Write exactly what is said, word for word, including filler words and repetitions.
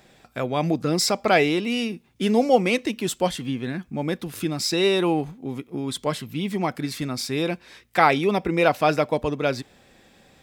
É uma mudança para ele e no momento em que o esporte vive, né? Momento financeiro, o, o esporte vive uma crise financeira, caiu na primeira fase da Copa do Brasil.